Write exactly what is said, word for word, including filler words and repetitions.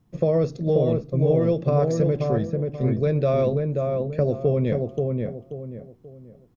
Forest Lawn Forest Memorial Lawn, Park Memorial Cemetery, Park Cemetery in Glendale, Glendale, California. California.